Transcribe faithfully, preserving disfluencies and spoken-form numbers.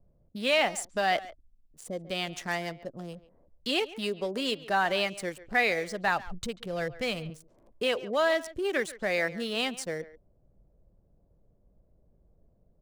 Yes, but, said Dan triumphantly, if you believe God answers prayers about particular things, it was Peter's prayer he answered.